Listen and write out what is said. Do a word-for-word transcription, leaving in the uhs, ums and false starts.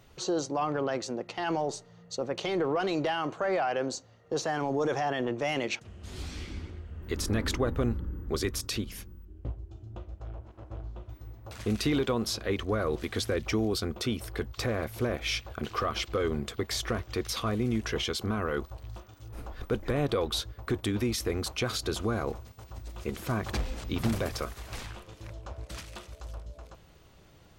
Horses, longer legs than the camels, so if it came to running down prey items, this animal would have had an advantage. Its next weapon was its teeth. Entelodonts ate well because their jaws and teeth could tear flesh and crush bone to extract its highly nutritious marrow. But bear dogs could do these things just as well. In fact, even better.